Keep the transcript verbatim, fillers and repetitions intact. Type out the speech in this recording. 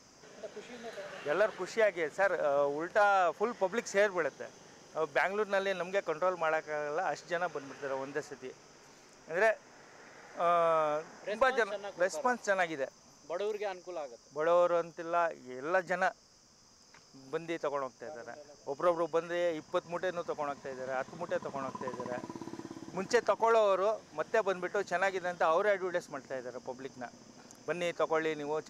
ಎಲ್ಲರೂ ಖುಷಿಯಾಗಿ ಸರ್ ಉಲ್ಟಾ ಫುಲ್ ಪಬ್ಲಿಕ್ ಸೇರಿಬಿಡುತ್ತೆ. ಬ್ಯಾಂಗ್ಳೂರಿನಲ್ಲಿ ನಮಗೆ ಕಂಟ್ರೋಲ್ ಮಾಡೋಕ್ಕಾಗಲ್ಲ, ಅಷ್ಟು ಜನ ಬಂದುಬಿಡ್ತಾರೆ ಒಂದೇ ಸತಿ. ಅಂದರೆ ತುಂಬ ಜನ ರೆಸ್ಪಾನ್ಸ್ ಚೆನ್ನಾಗಿದೆ. ಬಡವರಿಗೆ ಅನುಕೂಲ ಆಗುತ್ತೆ. ಬಡವರು ಅಂತಿಲ್ಲ, ಎಲ್ಲ ಜನ ಬಂದು ತೊಗೊಂಡು ಹೋಗ್ತಾ ಇದ್ದಾರೆ. ಒಬ್ರೊಬ್ರು ಬಂದು ಇಪ್ಪತ್ತು ಮೂಟೆನೂ ತೊಗೊಂಡೋಗ್ತಾ ಇದ್ದಾರೆ, ಹತ್ತು ಮೂಟೆ ತೊಗೊಂಡೋಗ್ತಾ ಇದ್ದಾರೆ. ಮುಂಚೆ ತೊಗೊಳ್ಳೋರು ಮತ್ತೆ ಬಂದುಬಿಟ್ಟು ಚೆನ್ನಾಗಿದೆ ಅಂತ ಅವರೇ ಅಡ್ವರ್ಟೈಸ್ ಮಾಡ್ತಾಯಿದ್ದಾರೆ ಪಬ್ಲಿಕ್ನ, ಬನ್ನಿ ತೊಗೊಳ್ಳಿ ನೀವು